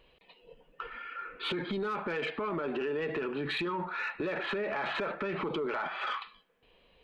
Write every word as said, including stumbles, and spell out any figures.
Ce qui n'empêche pas, malgré l'interdiction, l'accès à certains photographes.